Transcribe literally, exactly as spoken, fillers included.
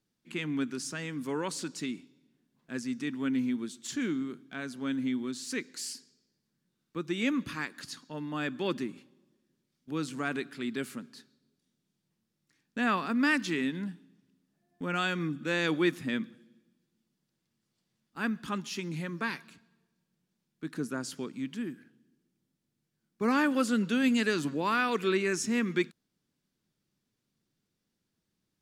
him with the same ferocity as he did when he was two as when he was six. But the impact on my body was radically different. Now, imagine when I'm there with him, I'm punching him back because that's what you do. But I wasn't doing it as wildly as him because